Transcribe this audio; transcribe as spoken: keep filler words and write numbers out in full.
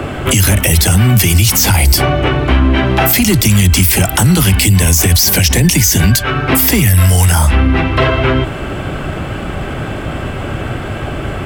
ihre Eltern wenig Zeit. Viele Dinge, die für andere Kinder selbstverständlich sind, fehlen Mona.